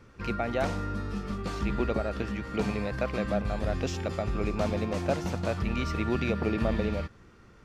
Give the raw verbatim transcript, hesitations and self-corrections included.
Kaki panjang seribu delapan ratus tujuh puluh milimeter, lebar enam ratus delapan puluh lima milimeter, serta tinggi seribu tiga puluh lima milimeter.